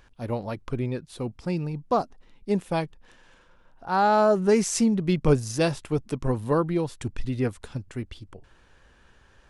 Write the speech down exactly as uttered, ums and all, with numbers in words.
I don't like putting it so plainly, but, in fact, uh, they seem to be possessed with the proverbial stupidity of country people.